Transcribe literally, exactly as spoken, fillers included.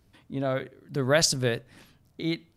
you know, the rest of it, it